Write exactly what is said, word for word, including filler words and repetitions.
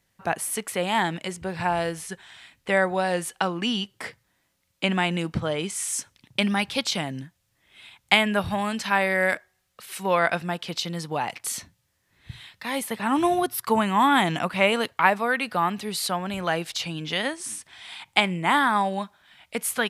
at six a.m. is because there was a leak in my new place in my kitchen. And the whole entire floor of my kitchen is wet. Guys, like, I don't know what's going on, okay? Like, I've already gone through so many life changes. And now it's like